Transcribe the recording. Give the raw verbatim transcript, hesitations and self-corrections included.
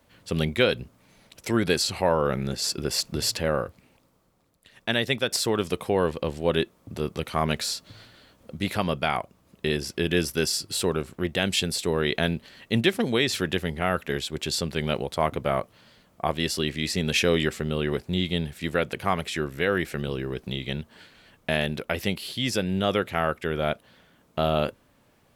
something good through this horror and this this this terror. And I think that's sort of the core of, of what it the, the comics become about. Is it is this sort of redemption story, and in different ways for different characters, which is something that we'll talk about. Obviously, if you've seen the show, you're familiar with Negan. If you've read the comics, you're very familiar with Negan. And I think he's another character that uh,